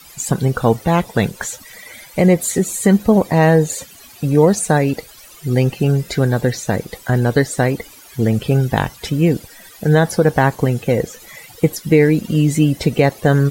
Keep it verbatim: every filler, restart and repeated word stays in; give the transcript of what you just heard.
something called backlinks. And it's as simple as your site linking to another site, another site linking back to you. And that's what a backlink is. It's very easy to get them